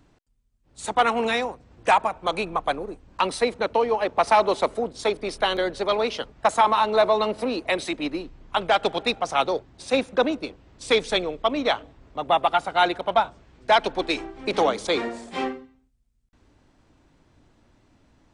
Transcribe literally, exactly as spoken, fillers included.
Sa panahon ngayon, dapat maging mapanuri. Ang safe na toyo ay pasado sa Food Safety Standards Evaluation. Kasama ang level ng three M C P D. Ang dato puti pasado. Safe gamitin. Safe sa inyong pamilya. Magbabakasakali ka pa ba? Dato puti, ito ay safe.